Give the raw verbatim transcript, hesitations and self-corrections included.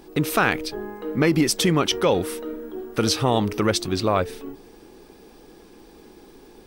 In fact, maybe it's too much golf that has harmed the rest of his life.